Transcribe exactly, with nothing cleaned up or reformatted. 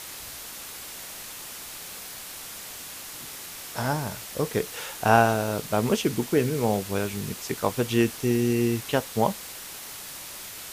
Ah, ok. Euh, bah moi j'ai beaucoup aimé mon voyage au Mexique. En fait, j'ai été quatre mois.